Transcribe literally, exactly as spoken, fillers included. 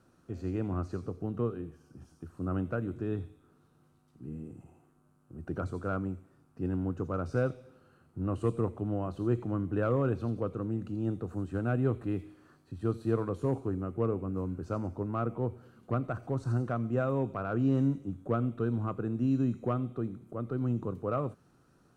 que lleguemos a ciertos puntos es, es, es fundamental, y ustedes, eh, en este caso Crami, tienen mucho para hacer. Nosotros, como a su vez como empleadores, son cuatro mil quinientos funcionarios que, si yo cierro los ojos y me acuerdo cuando empezamos con Marco, cuántas cosas han cambiado para bien y cuánto hemos aprendido y cuánto, y cuánto hemos incorporado.